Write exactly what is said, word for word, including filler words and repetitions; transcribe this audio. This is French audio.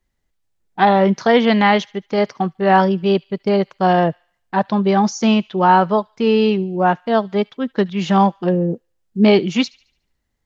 À un très jeune âge, peut-être, on peut arriver peut-être euh, à tomber enceinte ou à avorter ou à faire des trucs du genre, euh, mais juste